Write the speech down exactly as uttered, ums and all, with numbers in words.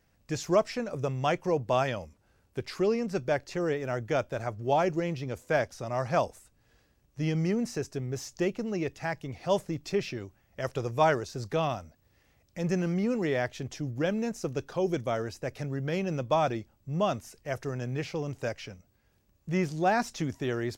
Disruption of the microbiome, the trillions of bacteria in our gut that have wide-ranging effects on our health. The immune system mistakenly attacking healthy tissue after the virus is gone. And an immune reaction to remnants of the COVID virus that can remain in the body months after an initial infection. These last two theories